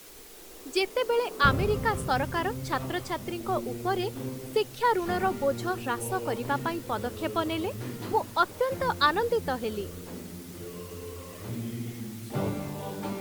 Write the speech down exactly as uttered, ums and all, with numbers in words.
ଯେତେବେଳେ ଆମେରିକା ସରକାର ଛାତ୍ରଛାତ୍ରୀଙ୍କ ଉପରେ ଶିକ୍ଷା ଋଣର ବୋଝ ହ୍ରାସ କରିବା ପାଇଁ ପଦକ୍ଷେପ ନେଲେ, ମୁଁ ଅତ୍ୟନ୍ତ ଆନନ୍ଦିତ ହେଲି।